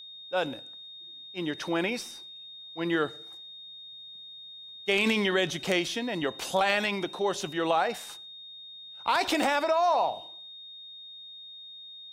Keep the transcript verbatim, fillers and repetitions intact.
doesn't it? In your twenties, when you're gaining your education and you're planning the course of your life, I can have it all.